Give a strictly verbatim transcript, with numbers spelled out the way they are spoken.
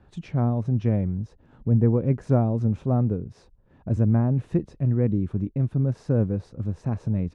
to Charles and James when they were exiles in Flanders, as a man fit and ready for the infamous service of assassinating.